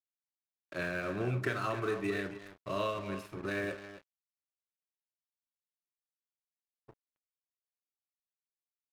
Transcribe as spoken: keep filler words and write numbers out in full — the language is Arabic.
آه ممكن عمرو دياب. اه من الفراق.